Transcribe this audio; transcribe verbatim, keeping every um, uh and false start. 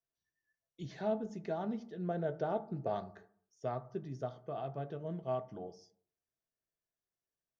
Ich habe sie gar nicht in meiner Datenbank, sagte die Sachbearbeiterin ratlos.